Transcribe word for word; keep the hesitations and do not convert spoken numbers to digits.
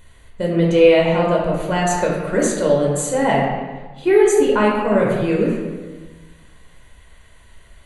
Then Medea held up a flask of crystal and said, "Here is the ichor of youth.